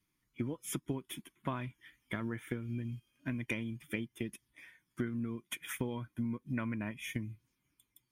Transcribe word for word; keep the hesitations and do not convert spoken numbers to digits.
He was supported by Gary Filmon and again defeated Bruinooge for the nomination.